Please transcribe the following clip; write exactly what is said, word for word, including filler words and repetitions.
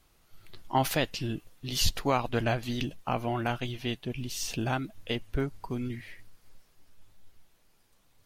En fait, l'histoire de la ville avant l'arrivée de l'islam est peu connue.